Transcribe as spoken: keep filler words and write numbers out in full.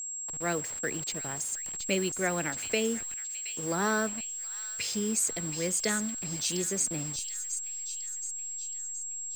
growth for each of us. May we grow in our faith, love, peace, and wisdom. In Jesus' name.